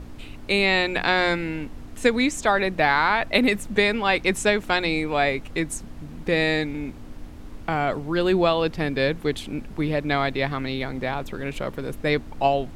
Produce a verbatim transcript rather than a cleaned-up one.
And um, so we started that, and it's been like, it's so funny. Like, it's been uh, really well attended, which we had no idea how many young dads were going to show up for this. They all